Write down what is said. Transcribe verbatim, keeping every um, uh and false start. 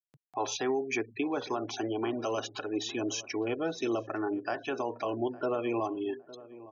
El seu objectiu és l'ensenyament de les tradicions jueves i l'aprenentatge del Talmud de Babilònia.